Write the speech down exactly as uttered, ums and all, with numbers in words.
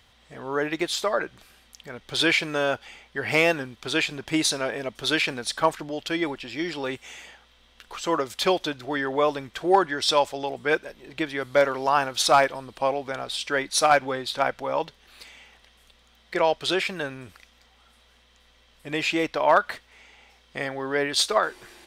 And we're ready to get started. You're going to position the, your hand and position the piece in a, in a position that's comfortable to you, which is usually sort of tilted where you're welding toward yourself a little bit. It gives you a better line of sight on the puddle than a straight sideways type weld. Get all positioned and initiate the arc, and we're ready to start.